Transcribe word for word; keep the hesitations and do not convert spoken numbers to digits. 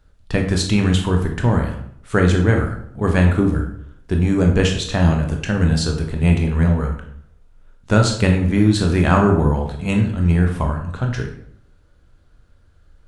Take the steamers for Victoria, Fraser River, or Vancouver, the new ambitious town at the terminus of the Canadian Railroad, thus getting views of the outer world in a near foreign country.